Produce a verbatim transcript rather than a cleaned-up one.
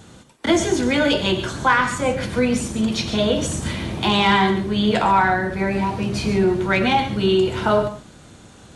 This is really a classic free speech case, and we are very happy to bring it. We hope